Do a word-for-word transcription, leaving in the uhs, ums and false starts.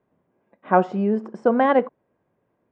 How she used somatic